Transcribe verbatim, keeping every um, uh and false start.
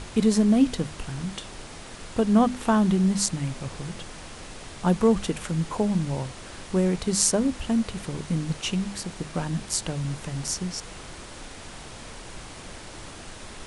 It is a native plant, but not found in this neighbourhood. I brought it from Cornwall, where it is so plentiful in the chinks of the granite stone fences.